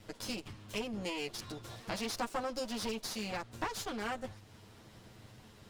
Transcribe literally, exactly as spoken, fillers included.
aqui é inédito. A gente está falando de gente apaixonada